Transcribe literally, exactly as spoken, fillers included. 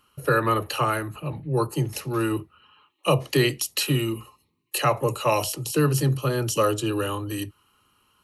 a fair amount of time um, working through updates to capital costs and servicing plans, largely around the